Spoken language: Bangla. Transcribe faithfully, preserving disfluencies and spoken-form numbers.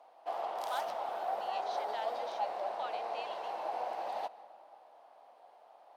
মাছ ফোড়ন দিয়ে সে ডালটা সিদ্ধ করে তেল দিব।